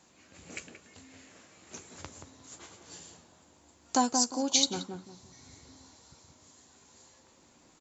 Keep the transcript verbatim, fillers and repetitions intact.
Так скучно.